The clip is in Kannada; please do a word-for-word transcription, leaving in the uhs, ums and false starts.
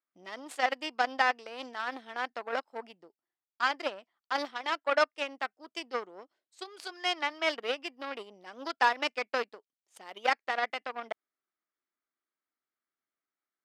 ನನ್ ಸರ್ದಿ ಬಂದಾಗ್ಲೇ ನಾನ್ ಹಣ ತಗೊಳಕ್ ಹೋಗಿದ್ದು. ಆದ್ರೆ ಅಲ್ಲ್ ಹಣ ಕೊಡೋಕೆ ಅಂತ ಕೂತಿದ್ದೋರು ಸುಮ್ ಸುಮ್ನೆ ನನ್ ಮೇಲ್ ರೇಗಿದ್ ನೋಡಿ ನಂಗೂ ತಾಳ್ಮೆ ಕೆಟ್ಟೋಯ್ತು. ಸರ್ಯಾಗ್ ತರಾಟೆ ತಗೊಂಡೆ.